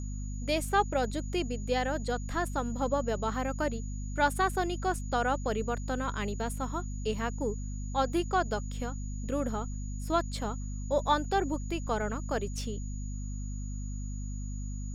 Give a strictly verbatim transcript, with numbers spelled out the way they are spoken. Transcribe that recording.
ଦେଶ ପ୍ରଯୁକ୍ତିବିଦ୍ୟାର ଯଥାସମ୍ଭବ ବ୍ୟବହାର କରି ପ୍ରଶାସନିକ ସ୍ତର ପରିବର୍ତ୍ତନ ଆଣିବା ସହ ଏହାକୁ ଅଧିକ ଦକ୍ଷ, ଦୃଢ଼, ସ୍ୱଚ୍ଛ ଓ ଅନ୍ତର୍ଭୁକ୍ତୀକରଣ କରିଛି ।